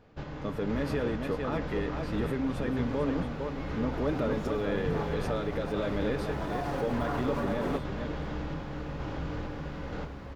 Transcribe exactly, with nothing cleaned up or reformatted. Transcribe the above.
Entonces Messi ha dicho, ah, que si yo firmo un signing bonus, no cuenta dentro del salary cap de la M L S, ponme aquí los primeros.